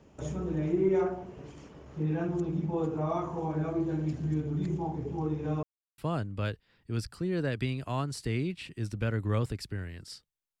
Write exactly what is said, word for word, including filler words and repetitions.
de la idea, generando un equipo de trabajo en la órbita del Ministerio de Turismo que estuvo liderado. Fun, but it was clear that being on stage is the better growth experience.